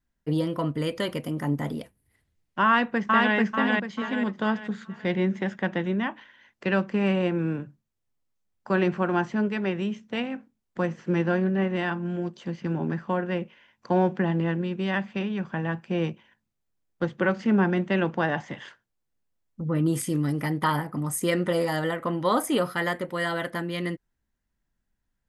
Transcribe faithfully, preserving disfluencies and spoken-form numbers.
bien completo y que te encantaría. Ay, pues te Ay, pues te agradezco muchísimo todas tus sugerencias, Caterina. Creo que mm, con la información que me diste, pues me doy una idea muchísimo mejor de cómo planear mi viaje y ojalá que pues próximamente lo pueda hacer. Buenísimo, encantada, como siempre, de hablar con vos y ojalá te pueda ver también en